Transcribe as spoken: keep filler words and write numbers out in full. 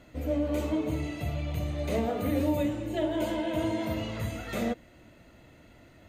Every winter